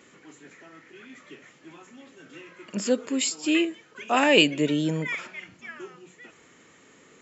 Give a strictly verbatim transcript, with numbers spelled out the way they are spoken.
запусти айдринк